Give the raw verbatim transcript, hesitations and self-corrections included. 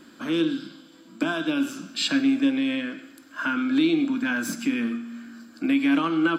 بعد از شنیدن حمله این بوده است که نگران نبود